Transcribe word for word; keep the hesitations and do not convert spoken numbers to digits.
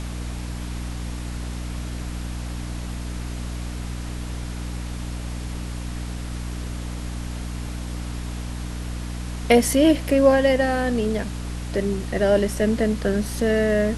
Eh, sí, es que igual era niña, ten- era adolescente, entonces